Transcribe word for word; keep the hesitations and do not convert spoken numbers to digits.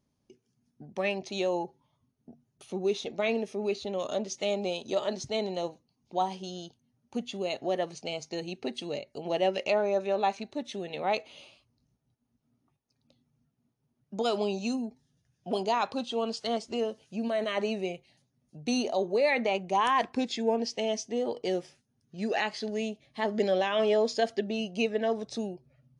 bring to your fruition, bring to fruition or understanding, your understanding of why he put you at whatever standstill he put you at, in whatever area of your life he put you in it, right? But when you, when God put you on a standstill, you might not even be aware that God put you on a standstill if you actually have been allowing yourself to be given over to